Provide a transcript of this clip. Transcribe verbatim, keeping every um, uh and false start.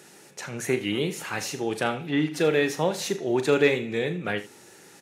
창세기 사십오 장 일 절에서 십오 절에 있는 말